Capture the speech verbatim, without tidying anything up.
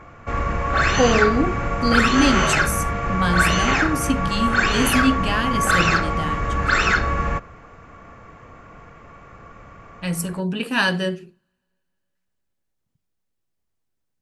Ou ler mentes, mas não conseguir desligar essa habilidade. Essa é complicada.